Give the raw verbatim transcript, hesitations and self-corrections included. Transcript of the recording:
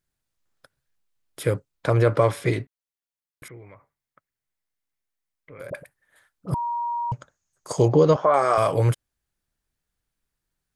就他们叫 Buffet 猪嘛。对，火锅的话，我们